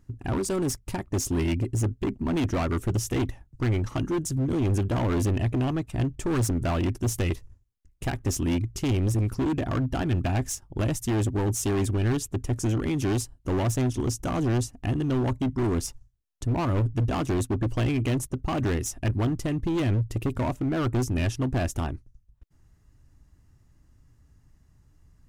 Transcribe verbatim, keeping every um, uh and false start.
Arizona's Cactus League is a big money driver for the state, bringing hundreds of millions of dollars in economic and tourism value to the state. Cactus League teams include our Diamondbacks, last year's World Series winners, the Texas Rangers, the Los Angeles Dodgers, and the Milwaukee Brewers. Tomorrow, the Dodgers will be playing against the Padres at one ten p m to kick off America's national pastime.